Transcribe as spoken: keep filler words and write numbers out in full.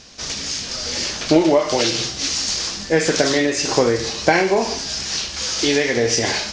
Muy guapo él. Este también es hijo de Tango y de Grecia.